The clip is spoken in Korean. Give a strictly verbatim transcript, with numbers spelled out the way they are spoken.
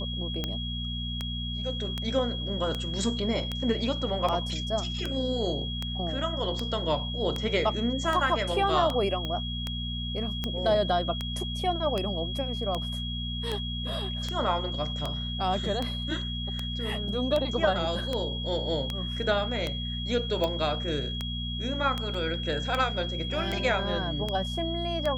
무비면? 이것도 이건 뭔가 좀 무섭긴 해. 근데 이것도 뭔가 아, 막 진짜? 튀기고 어. 그런 건 없었던 것 같고 되게 음산하게 뭔가 튀어나오고 이런 거야? 이런 어. 나 나 막 툭 튀어나오고 이런 거 엄청 싫어하거든. 튀어나오는 것 같아. 아 그래? 좀 눈 가리고 튀어나오고 어어. 어. 그 다음에 이것도 뭔가 그 음악으로 이렇게 사람을 되게 쫄리게 아, 하는 뭔가 심리적